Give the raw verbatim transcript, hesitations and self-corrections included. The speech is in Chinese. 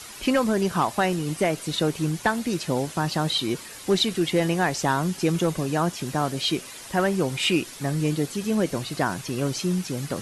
听众朋友你好，欢迎您再次收听当地球发烧时，我是主持人林尔翔。节目中朋友邀请到的是台湾永续能源基金会董事长简佑新简董